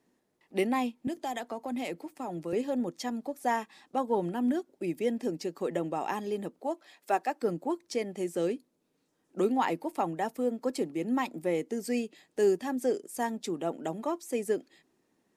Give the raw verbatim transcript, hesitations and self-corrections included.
Đến nay, nước ta đã có quan hệ quốc phòng với hơn một trăm quốc gia, bao gồm năm nước Ủy viên Thường trực Hội đồng Bảo an Liên Hợp Quốc và các cường quốc trên thế giới. Đối ngoại quốc phòng đa phương có chuyển biến mạnh về tư duy, từ tham dự sang chủ động đóng góp xây dựng,